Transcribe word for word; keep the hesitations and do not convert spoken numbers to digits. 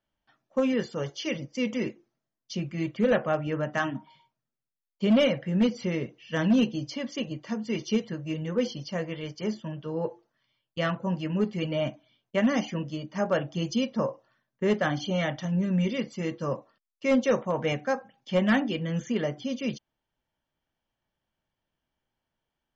호유 소 치르 찌르 지규 둘라밥 요바당 데네 비미츠 랑이기 첩식이 탑주의 제투기 누버시 차기를 제송도 양콩기 무퇴네 야나슝기 타벌 게지토 배당 신야 장유미를 쯔토 견조 법의 각 개난기 능시라 티주의